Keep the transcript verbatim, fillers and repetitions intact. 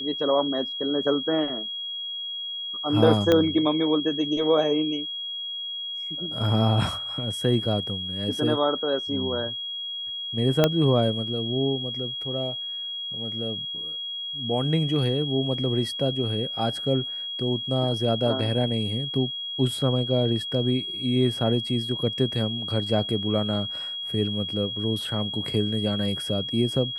कि चलो हम मैच खेलने चलते हैं। अंदर हाँ से उनकी मम्मी बोलते थे कि वो है ही नहीं। हाँ सही कहा तुमने ऐसे। कितने बार तो ऐसे ही हुआ है। हम्म, मेरे साथ भी हुआ है, मतलब वो मतलब थोड़ा मतलब बॉन्डिंग जो है वो मतलब रिश्ता जो है आजकल तो उतना ज़्यादा हाँ गहरा नहीं है। तो उस समय का रिश्ता भी ये सारे चीज़ जो करते थे हम घर जाके बुलाना, फिर मतलब रोज़ शाम को खेलने जाना एक साथ, ये सब